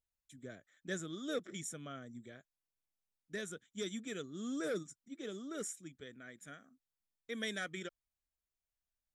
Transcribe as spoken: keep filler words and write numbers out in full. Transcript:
you got. There's a little peace of mind you got. There's a, yeah, you get a little, you get a little sleep at nighttime. It may not be the